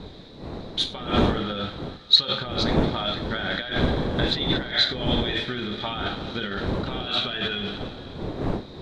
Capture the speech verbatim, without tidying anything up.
spot for the slip causing the pot to crack. I've, I've seen cracks go all the way through the pot that are caused by the